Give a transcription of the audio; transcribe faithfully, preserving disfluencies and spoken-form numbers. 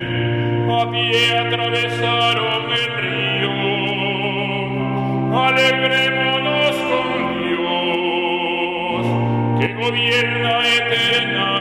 A pie atravesaron el río, alegrémonos con Dios, que gobierna eternamente.